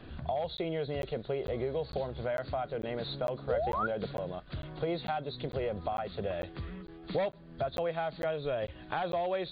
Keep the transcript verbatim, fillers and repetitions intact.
All seniors need to complete a Google form to verify if their name is spelled correctly on their diploma. Please have this completed by today. Well, that's all we have for you guys today. As always,